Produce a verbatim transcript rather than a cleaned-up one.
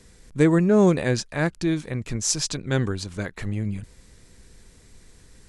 They were known as active and consistent members of that communion.